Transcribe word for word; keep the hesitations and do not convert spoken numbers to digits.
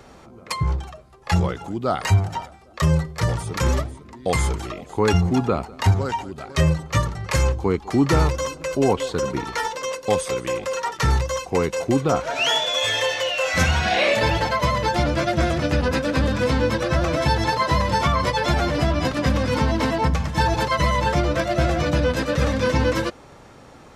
Ko je kuda? O Srbiji, o Srbiji. Ko je kuda? Ko je kuda? Ko je kuda? O Srbiji. O Srbiji. Ko je kuda?